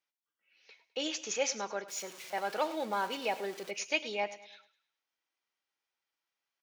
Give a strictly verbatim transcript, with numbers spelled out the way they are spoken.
Eestis esmakordselt peavad rohumaa viljapõldudeks tegijad